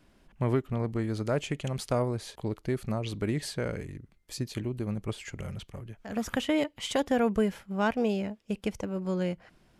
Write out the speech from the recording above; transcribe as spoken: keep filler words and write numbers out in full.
Ми виконали бойові задачі, які нам ставились, колектив наш зберігся, і всі ці люди, вони просто чудові насправді. Розкажи, що ти робив в армії, які в тебе були